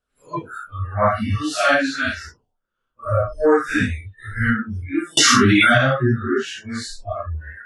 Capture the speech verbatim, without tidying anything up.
look of the rocky hillside is natural, but a poor thing compared with the beautiful tree found in the rich moist bottom layer.